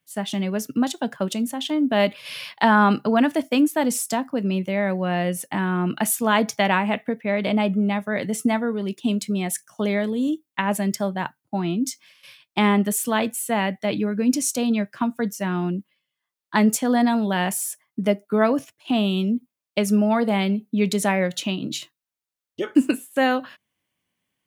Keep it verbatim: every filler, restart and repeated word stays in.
session. It was much of a coaching session, but um, one of the things that has stuck with me there was um, a slide that I had prepared, and I'd never, this never really came to me as clearly as until that point. And the slide said that you were going to stay in your comfort zone until and unless the growth pain is more than your desire of change. Yep. So